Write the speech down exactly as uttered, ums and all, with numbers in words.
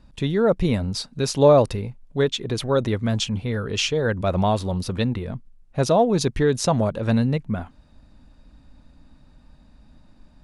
To Europeans, this loyalty, which it is worthy of mention here is shared by the Muslims of India, has always appeared somewhat of an enigma.